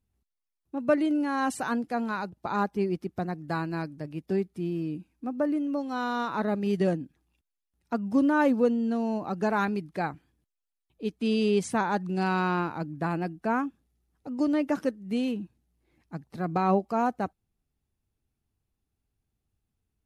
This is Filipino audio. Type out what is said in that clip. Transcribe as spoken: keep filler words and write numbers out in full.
Mabalin nga saan ka nga agpaatiw iti panagdanag dagito iti mabalin mo nga aramiden. Aggunay wenno agaramid ka. Iti saad nga agdanag ka, aggunay ka ketdi. Agtrabaho ka tap